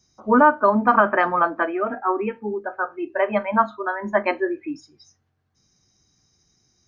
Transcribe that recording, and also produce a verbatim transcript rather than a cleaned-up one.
Calcula que un terratrèmol anterior hauria pogut afeblir prèviament els fonaments d'aquests edificis.